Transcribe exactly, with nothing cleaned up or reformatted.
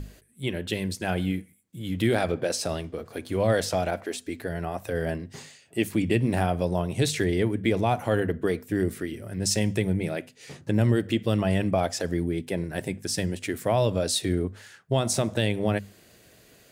you know, James, now you, you do have a best-selling book. Like, you are a sought-after speaker and author. And if we didn't have a long history, it would be a lot harder to break through for you. And the same thing with me, like the number of people in my inbox every week. And I think the same is true for all of us who want something, want to